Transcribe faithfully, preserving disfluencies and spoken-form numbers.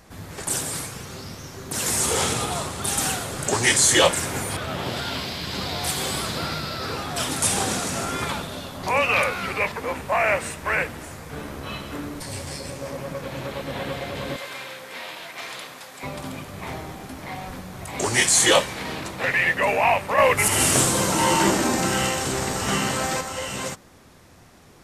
Unit siap. Honor to the, the fire spreads. Unit siap. Ready to go off-road.